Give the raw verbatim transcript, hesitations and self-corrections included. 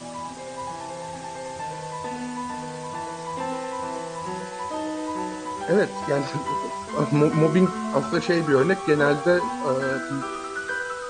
Evet, yani mobbing aslında şey bir örnek. Genelde e,